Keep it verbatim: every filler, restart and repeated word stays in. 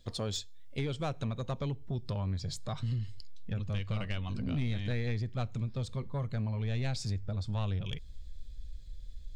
se olisi, ei olisi välttämättä tapellut putoamisesta. Mm. Ja mutta tota, ei korkeammaltakaan. Niin, niin. Että ei, ei sitten välttämättä olisi korkeammalla ollut ja Jässi sitten pelasi Valioliigassa.